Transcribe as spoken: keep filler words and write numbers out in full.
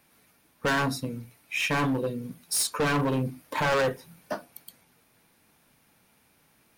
Prancing, shambling, scrambling parrot.